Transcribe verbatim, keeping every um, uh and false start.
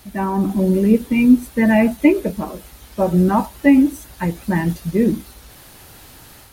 down only things that I think about, but not things I plan to do.